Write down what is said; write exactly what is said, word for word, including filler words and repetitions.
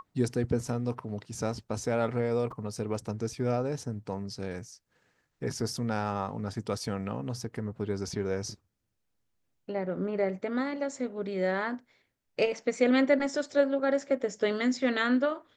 Yo estoy pensando como quizás pasear alrededor, conocer bastantes ciudades, entonces eso es una, una situación, ¿no? No sé qué me podrías decir de eso. Claro, mira, el tema de la seguridad, especialmente en estos tres lugares que te estoy mencionando,